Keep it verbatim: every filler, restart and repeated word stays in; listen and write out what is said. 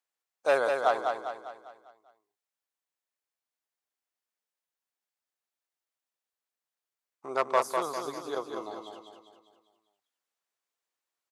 Evet, evet, aynen. aynen. Ne basıyor, hızlı gidiyor bunlar.